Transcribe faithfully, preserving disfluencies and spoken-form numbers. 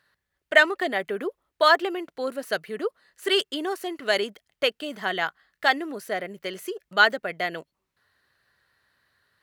ప్రముఖ నటుడు, పార్లమెంట్ పూర్వ సభ్యుడు శ్రీ ఇన్నోసెంట్ వరీద్ ఠెక్కెథాలా కన్నుమూశారని తెలిసి బాధపడ్డాను.